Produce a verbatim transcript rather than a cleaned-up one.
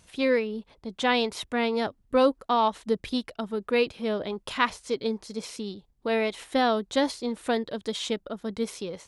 fury, the giant sprang up, broke off the peak of a great hill, and cast it into the sea, where it fell just in front of the ship of Odysseus.